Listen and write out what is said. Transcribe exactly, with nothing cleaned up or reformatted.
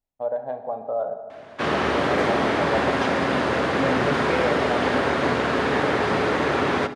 Ahora es en cuanto a en cuanto a plataformas. Me dices que